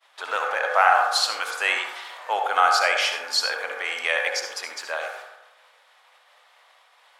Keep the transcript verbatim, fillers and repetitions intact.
A little bit about some of the organisations that are going to be uh, exhibiting today.